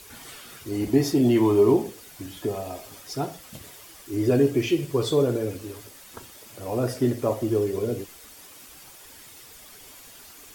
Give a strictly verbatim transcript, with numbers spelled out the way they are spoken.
et ils baissaient le niveau de l'eau jusqu'à ça, et ils allaient pêcher du poisson à la mer. Alors là, c'était une partie de rigolade.